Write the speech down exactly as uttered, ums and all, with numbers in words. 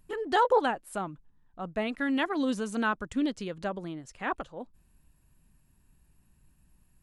and double that sum. A banker never loses an opportunity of doubling his capital.